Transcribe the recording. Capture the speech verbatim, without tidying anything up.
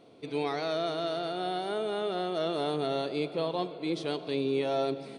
دعائك رب شقيا